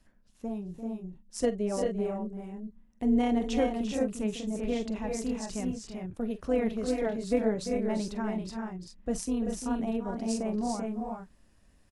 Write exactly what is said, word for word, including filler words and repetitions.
Thing, thing, said the old, said the old man. And then a choking sensation appeared to have seized him, for he cleared his throat vigorously many times, but seemed unable to say more.